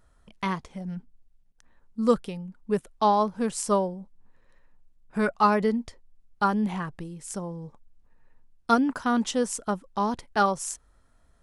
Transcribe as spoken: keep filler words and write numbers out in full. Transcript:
at him, looking with all her soul, her ardent, unhappy soul, unconscious of aught else